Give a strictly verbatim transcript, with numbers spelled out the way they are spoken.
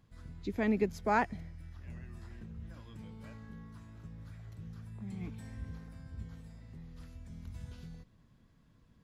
Did you find a good spot? Yeah, we got a little bit wet. All right.